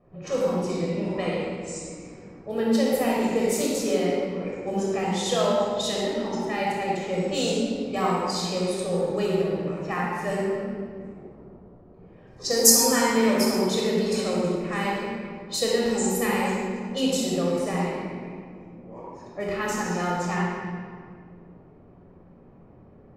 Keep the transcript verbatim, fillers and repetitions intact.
祝福节的预备。我们正在一个季节，我们感受神的同在在全地要前所未有的加增。神从来没有从这个地球离开，神的同在一直都在，而他想要加